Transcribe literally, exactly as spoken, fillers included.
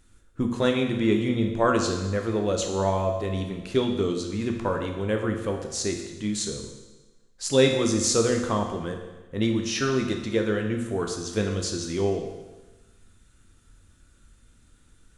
who, claiming to be a Union partisan, nevertheless robbed and even killed those of either party whenever he felt it safe to do so. Slade was his Southern complement, and he would surely get together a new force as venomous as the old.